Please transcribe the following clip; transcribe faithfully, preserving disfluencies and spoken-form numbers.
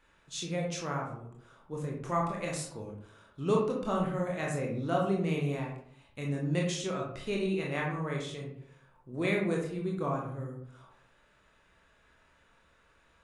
She had traveled with a proper escort, looked upon her as a lovely maniac, and the mixture of pity and admiration wherewith he regarded her